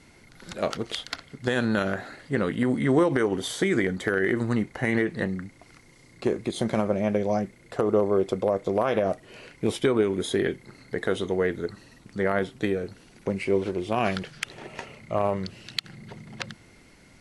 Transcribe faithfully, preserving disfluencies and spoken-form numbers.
uh, then uh, you know you you will be able to see the interior even when you paint it and get get some kind of an anti-light coat over it to block the light out. You'll still be able to see it because of the way the the eyes the uh, windshields are designed. Um,